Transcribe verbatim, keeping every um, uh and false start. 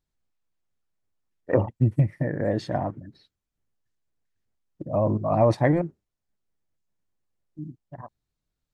ماشي يا عم ماشي. يلا عاوز حاجة؟